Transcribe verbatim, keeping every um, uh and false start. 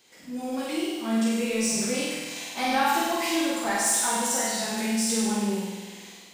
Normally, I do videos in Greek, and after popular request, I decided I'm going to do one in